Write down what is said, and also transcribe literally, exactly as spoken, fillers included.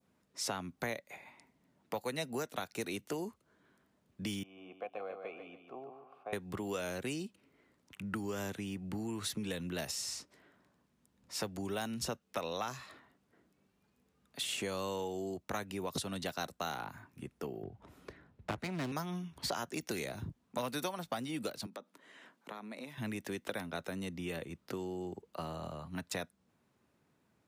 sampai pokoknya gue terakhir itu di P T W P I itu Februari dua ribu sembilan belas, sebulan setelah show Pragiwaksono Jakarta gitu. Tapi memang saat itu ya, waktu itu Mas Panji juga sempat rame ya yang di Twitter yang katanya dia itu uh, ngechat